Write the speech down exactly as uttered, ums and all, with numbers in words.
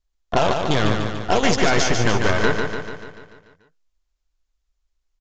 Oh, you know, all these guys should know better.